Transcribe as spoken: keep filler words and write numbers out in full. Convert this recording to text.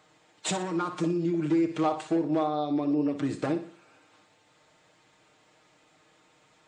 tsy ao anatin'io le plateforme manona président